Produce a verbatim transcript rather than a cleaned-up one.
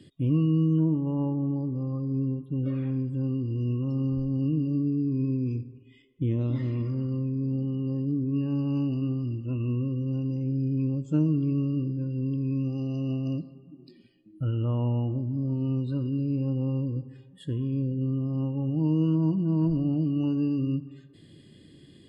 إن الله وملائكته يصلون على النبي يا أيها الذين آمنوا صلوا عليه وسلموا تسليما اللهم صل على سيدنا